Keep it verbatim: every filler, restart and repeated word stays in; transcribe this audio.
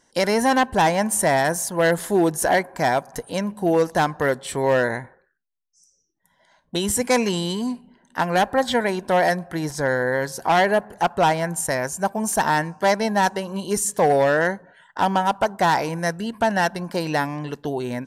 It is an appliance where foods are kept in cool temperature. Basically, ang refrigerator and freezers are appliances na kung saan pwede nating i-store ang mga pagkain na di pa natin kailangang lutuin